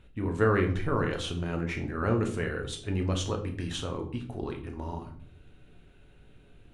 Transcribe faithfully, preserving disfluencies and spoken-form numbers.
You are very imperious in managing your own affairs, and you must let me be so equally in mine.